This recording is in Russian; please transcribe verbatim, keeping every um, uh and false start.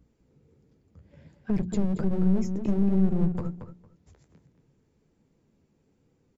Артем коммунист и малярок.